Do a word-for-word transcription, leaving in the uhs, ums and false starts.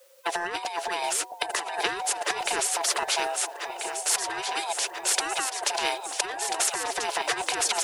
A variety of ways, including ads and podcast subscriptions. Subscribe today. Start today. Subscribe for podcast